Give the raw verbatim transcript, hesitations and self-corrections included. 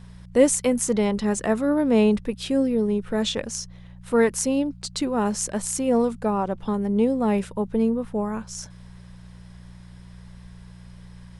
This incident has ever remained peculiarly precious, for it seemed to us a seal of God upon the new life opening before us.